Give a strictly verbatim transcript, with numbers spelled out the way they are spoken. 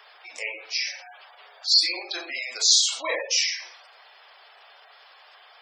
the H, seemed to be the switch